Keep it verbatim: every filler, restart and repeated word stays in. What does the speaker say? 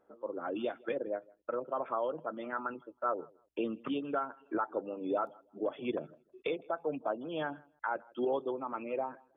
por las vías férreas, pero los trabajadores también han manifestado, entienda la comunidad guajira. Esta compañía actuó de una manera